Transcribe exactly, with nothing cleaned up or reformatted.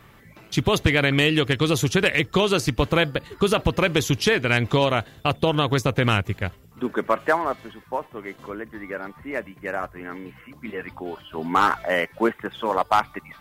Ci può spiegare meglio che cosa succede e cosa si potrebbe, cosa potrebbe succedere ancora attorno a questa tematica? Dunque, partiamo dal presupposto che il collegio di garanzia ha dichiarato inammissibile il ricorso, ma eh, questa è solo la parte